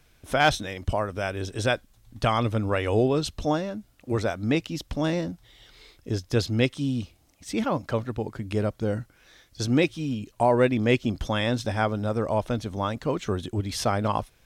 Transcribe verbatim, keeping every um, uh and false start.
fascinating part of that is, is that Donovan Raiola's plan? Or is that Mickey's plan? Is Does Mickey, see how uncomfortable it could get up there? Is Mickey already making plans to have another offensive line coach, or is it, would he sign off